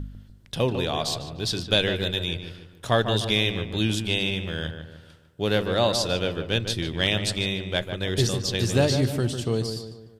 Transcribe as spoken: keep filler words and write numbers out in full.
totally awesome. This is better than any Cardinals game or Blues game or whatever else that I've ever been to. Rams game back when they were still in Saint Louis. Is that your first choice?